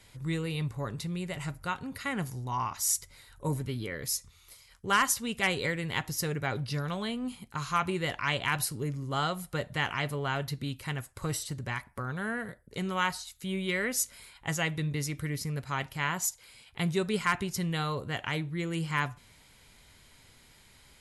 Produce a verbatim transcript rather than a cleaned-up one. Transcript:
really important to me that have gotten kind of lost over the years. Last week, I aired an episode about journaling, a hobby that I absolutely love, but that I've allowed to be kind of pushed to the back burner in the last few years as I've been busy producing the podcast. And you'll be happy to know that I really have